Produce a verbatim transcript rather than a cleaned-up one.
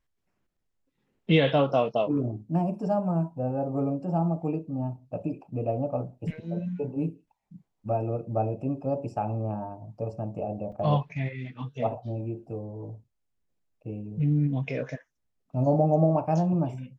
Iya, tahu tahu tahu. Iya. Nah itu sama, dadar gulung itu sama kulitnya, tapi bedanya kalau festival itu di balut balutin ke pisangnya, terus nanti ada kayak Oke, oke. kuahnya gitu. Oke. Hmm, oke, oke. Nah ngomong-ngomong makanan nih Mas,